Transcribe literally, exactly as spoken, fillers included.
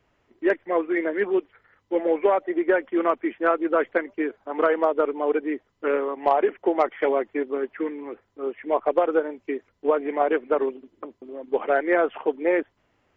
یک موضوع نمی بود و موضوعات دیگه که اونا پیشنهادی داشتن که همراه ما در مورد معرف کمک شود که چون شما خبر دارین که وضع معرف در بحرانی است، خوب نیست